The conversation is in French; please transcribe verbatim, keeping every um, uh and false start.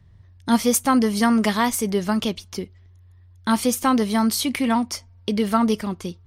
Un festin de viande grasse et de vin capiteux. Un festin de viande succulente et de vin décanté.